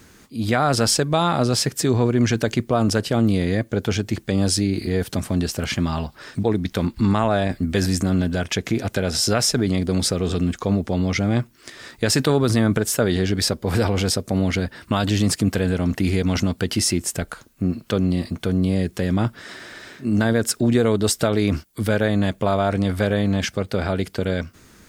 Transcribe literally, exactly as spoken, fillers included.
Ja za seba a za sekciu hovorím, že taký plán zatiaľ nie je, pretože tých peňazí je v tom fonde strašne málo. Boli by to malé, bezvýznamné darčeky a teraz zase by niekto musel rozhodnúť, komu pomôžeme. Ja si to vôbec neviem predstaviť, že by sa povedalo, že sa pomôže mládežníckym trénerom, tých je možno päťtisíc, tak to nie, to nie je téma. Najviac úderov dostali verejné plavárne, verejné športové haly, ktoré